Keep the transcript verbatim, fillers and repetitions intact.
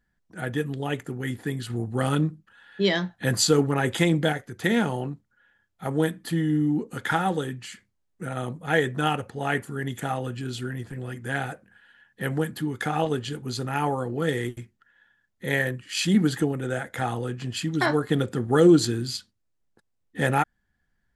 I didn't like the way things were run. Yeah. And so when I came back to town, I went to a college. Um, I had not applied for any colleges or anything like that, and went to a college that was an hour away. And she was going to that college, and she was huh. working at the Roses. And I